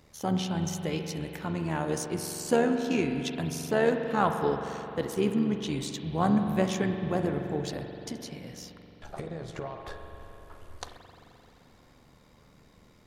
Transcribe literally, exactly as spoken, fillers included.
Sunshine State in the coming hours is so huge and so powerful that it's even reduced one veteran weather reporter to tears. It has dropped